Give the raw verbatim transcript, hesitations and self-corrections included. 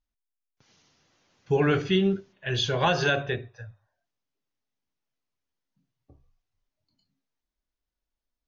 Pour le film, elle se rase la tête.